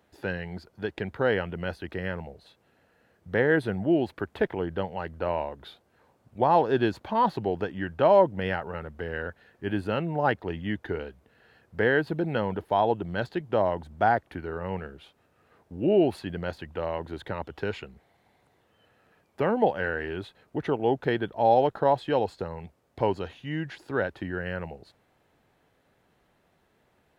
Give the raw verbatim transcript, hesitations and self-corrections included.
things that can prey on domestic animals. Bears and wolves particularly don't like dogs. While it is possible that your dog may outrun a bear, it is unlikely you could. Bears have been known to follow domestic dogs back to their owners. Wolves see domestic dogs as competition. Thermal areas, which are located all across Yellowstone, pose a huge threat to your animals.